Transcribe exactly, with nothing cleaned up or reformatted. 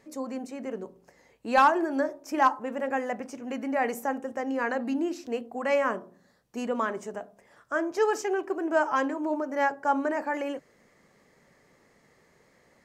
ചോദ്യം ചെയ്തിരുന്നു. ഇയാളിൽ നിന്ന് ചില വിവരങ്ങൾ ലഭിച്ചിട്ടുണ്ട്. ഇതിന്റെ അടിസ്ഥാനത്തിൽ തന്നെയാണ് ബിനീഷിനെ കുടയാൻ തീരുമാനിച്ചത്. അഞ്ചു വർഷങ്ങൾക്ക് മുൻപ് അനു മുഹമ്മദിന് കമ്മനഹള്ളിയിൽ